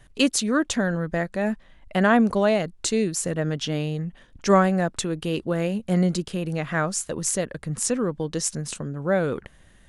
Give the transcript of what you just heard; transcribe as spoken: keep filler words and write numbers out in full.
"It's your turn, Rebecca, and I'm glad, too," said Emma Jane, drawing up to a gateway and indicating a house that was set a considerable distance from the road.